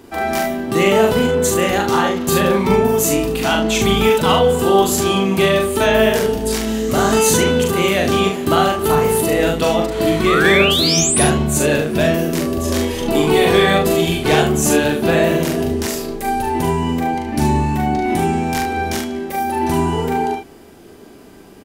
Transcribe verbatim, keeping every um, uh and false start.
Der Witz, der alte Musikant spielt auf, wo's ihm gefällt. Mal singt er hier, mal pfeift er dort, ihm gehört die ganze Welt. Ihm gehört die ganze Welt.